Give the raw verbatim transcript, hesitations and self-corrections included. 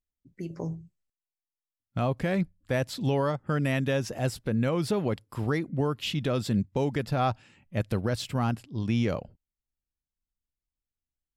people. Okay. That's Laura Hernandez Espinoza. What great work she does in Bogota at the restaurant Leo.